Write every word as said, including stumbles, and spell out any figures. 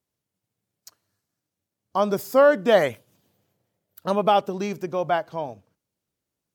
On the third day, I'm about to leave to go back home.